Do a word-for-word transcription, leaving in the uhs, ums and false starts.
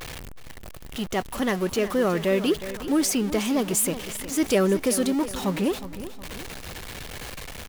কিতাপখন আগতীয়াকৈ অৰ্ডাৰ দি মোৰ চিন্তাহে লাগিছে যে তেওঁলোকে যদি মোক ঠগে।